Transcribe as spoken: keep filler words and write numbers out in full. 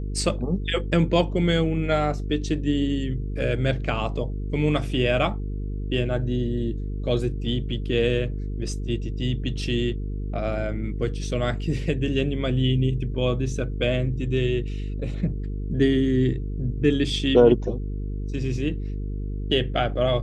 So- è è un po' come una specie di eh, mercato, come una fiera piena di cose tipiche, vestiti tipici, ehm, poi ci sono anche degli animalini, tipo dei serpenti, dei- dei- delle scimmie. Certo. Sì, sì, sì, che poi però